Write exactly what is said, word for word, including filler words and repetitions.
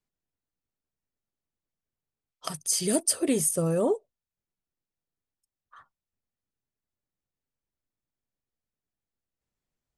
아, 지하철이 있어요?